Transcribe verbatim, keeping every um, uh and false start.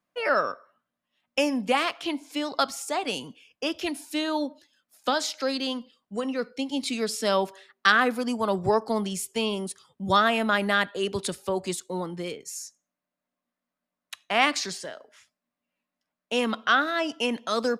care. And that can feel upsetting. It can feel frustrating when you're thinking to yourself, I really want to work on these things. Why am I not able to focus on this? Ask yourself, am I in other